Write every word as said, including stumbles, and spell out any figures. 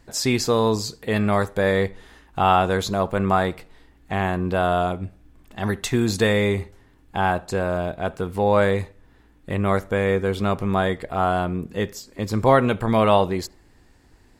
Cecil's in North Bay. Uh, there's an open mic, and uh, every Tuesday at uh, at the Voy in North Bay, there's an open mic. Um, it's it's important to promote all these.